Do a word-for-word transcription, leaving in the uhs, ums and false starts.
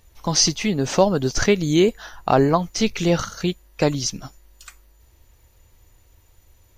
constitue une forme de très liée à l'anticléricalisme.